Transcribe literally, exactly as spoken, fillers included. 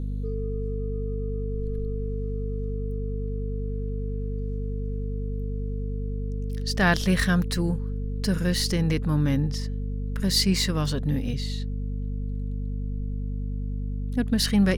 Sta het lichaam toe te rusten in dit moment, precies zoals het nu is. Het misschien bij